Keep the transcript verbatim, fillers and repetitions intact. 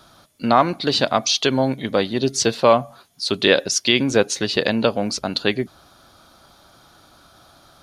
Namentliche Abstimmung über jede Ziffer, zu der es gegensätzliche Änderungsanträge